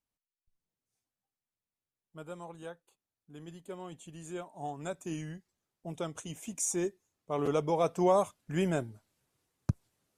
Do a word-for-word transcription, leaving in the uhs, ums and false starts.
Madame Orliac, les médicaments utilisés en A T U ont un prix fixé par le laboratoire lui-même.